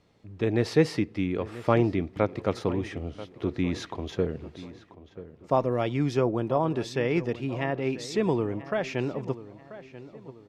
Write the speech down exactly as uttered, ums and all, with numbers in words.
The necessity of finding practical solutions to these concerns. Father Ayuso went on to say that he had a similar impression of the